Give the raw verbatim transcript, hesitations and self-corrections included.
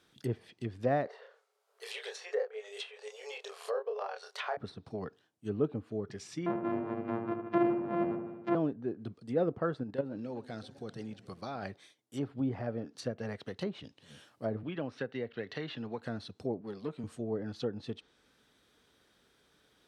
If if that if you can see that being an issue, then you need to verbalize the type of support you're looking for to see. Only the, the the other person doesn't know what kind of support they need to provide if we haven't set that expectation, right? If we don't set the expectation of what kind of support we're looking for in a certain situation.